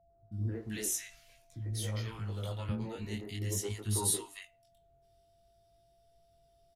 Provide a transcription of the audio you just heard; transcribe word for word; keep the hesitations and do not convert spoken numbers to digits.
Blessé, suggère à l'autre de l'abandonner et d'essayer de s'en sauver.